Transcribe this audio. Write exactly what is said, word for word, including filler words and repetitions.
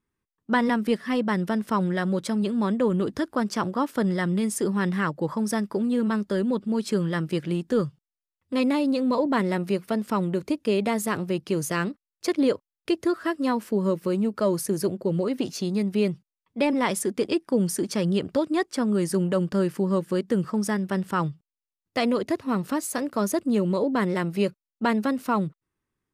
Bàn làm việc hay bàn văn phòng là một trong những món đồ nội thất quan trọng góp phần làm nên sự hoàn hảo của không gian cũng như mang tới một môi trường làm việc lý tưởng. Ngày nay những mẫu bàn làm việc văn phòng được thiết kế đa dạng về kiểu dáng, chất liệu, kích thước khác nhau phù hợp với nhu cầu sử dụng của mỗi vị trí nhân viên, đem lại sự tiện ích cùng sự trải nghiệm tốt nhất cho người dùng đồng thời phù hợp với từng không gian văn phòng. Tại nội thất Hoàng Phát sẵn có rất nhiều mẫu bàn làm việc, bàn văn phòng,